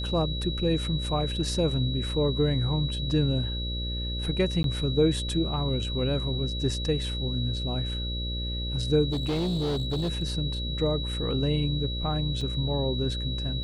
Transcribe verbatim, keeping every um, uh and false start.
club to play from five to seven before going home to dinner, forgetting for those two hours whatever was distasteful in his life, as though the game were a beneficent drug for allaying the pangs of moral discontent.